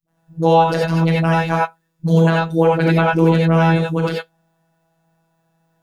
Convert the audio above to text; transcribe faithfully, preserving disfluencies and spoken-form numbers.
บอลจะทำอย่างไรครับมูนาควรปฏิบัติตัวอย่างไรควรจะ